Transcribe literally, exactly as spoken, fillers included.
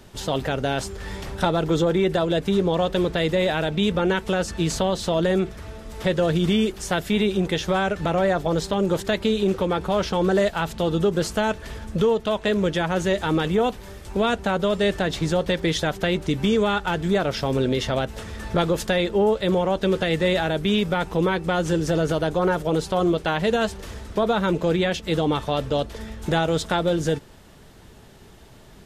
سال کرده است. خبرگزاری دولتی امارات متحده عربی به نقل از عیسی سالم هداهیری سفیر این کشور برای افغانستان گفته که این کمک ها شامل هفتاد و دو بستر، دو اتاق مجهز عملیات و تعداد تجهیزات پیشرفته طبی و ادویه را شامل می شود. و گفته او امارات متحده عربی به کمک به زلزله زدگان افغانستان متحد است و به همکاریش ادامه خواهد داد. در روز قبل زد